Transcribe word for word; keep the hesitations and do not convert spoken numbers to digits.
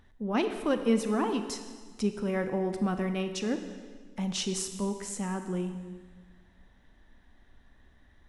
"Whitefoot is right," declared Old Mother Nature, and she spoke sadly.